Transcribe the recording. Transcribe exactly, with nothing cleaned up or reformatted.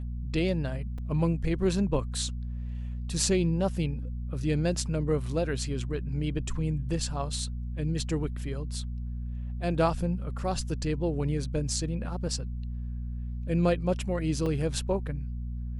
day and night, among papers and books, to say nothing of the immense number of letters he has written me between this house and Mister Wickfield's, and often across the table when he has been sitting opposite, and might much more easily have spoken,